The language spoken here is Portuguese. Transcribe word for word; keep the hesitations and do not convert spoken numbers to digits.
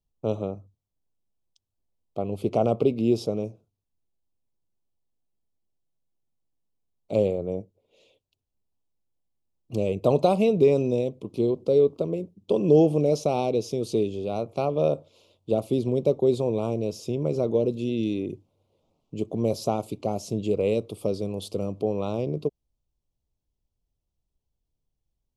Aham. Pra não ficar na preguiça, né? É, né? É, então tá rendendo, né? Porque eu, ta- eu também tô novo nessa área, assim, ou seja, já tava, já fiz muita coisa online assim, mas agora de, de começar a ficar assim direto, fazendo uns trampos online, tô...